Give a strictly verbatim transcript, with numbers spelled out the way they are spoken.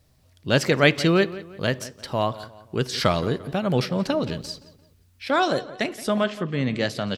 Let's get right to it. Let's talk with Charlotte about emotional intelligence. Charlotte, thanks so much for being a guest on the